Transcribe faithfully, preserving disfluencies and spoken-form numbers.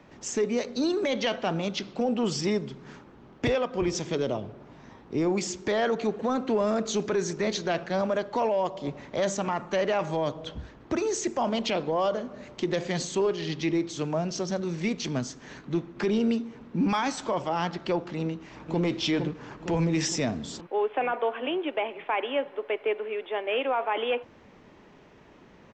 seria imediatamente conduzido pela Polícia Federal. Eu espero que o quanto antes o presidente da Câmara coloque essa matéria a voto, principalmente agora que defensores de direitos humanos estão sendo vítimas do crime mais covarde, que é o crime cometido por milicianos. O senador Lindbergh Farias, do P T do Rio de Janeiro, avalia